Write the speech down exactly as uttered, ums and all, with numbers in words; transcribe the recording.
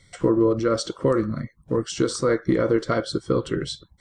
Tor will adjust accordingly. Works just like the other types of filters.